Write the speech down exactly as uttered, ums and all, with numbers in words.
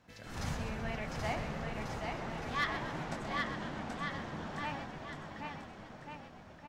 See you later today. Later today. Yeah. Yeah. Yeah. Okay. Okay. Okay.